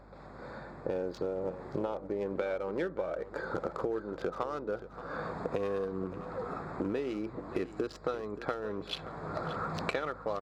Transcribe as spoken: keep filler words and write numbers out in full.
as uh, not being bad on your bike. According to Honda and me, if this thing turns counterclockwise